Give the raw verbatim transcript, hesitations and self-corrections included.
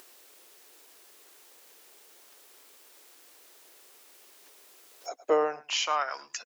A burnt child